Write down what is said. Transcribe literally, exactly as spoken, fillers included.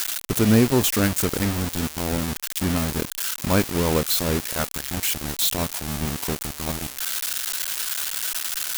But the naval strength of England and Holland united might well excite apprehension at Stockholm and Copenhagen.